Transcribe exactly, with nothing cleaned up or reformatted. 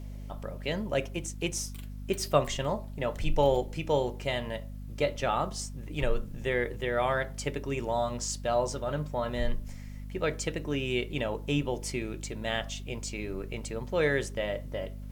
not broken. Like it's it's it's functional. You know, people people can get jobs. You know, there there aren't typically long spells of unemployment. People are typically, you know, able to to match into into employers that that